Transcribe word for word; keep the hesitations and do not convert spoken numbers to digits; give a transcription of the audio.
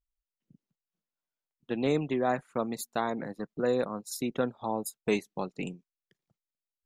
The name derived from his time as a player on Seton Hall's baseball team.